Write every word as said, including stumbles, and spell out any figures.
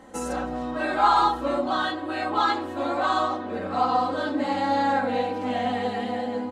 We're all for one, we're one for all, we're all American.